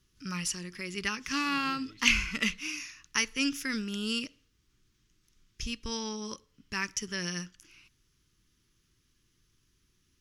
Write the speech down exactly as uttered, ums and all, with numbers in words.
my side of crazy dot com. I think for me, people, back to the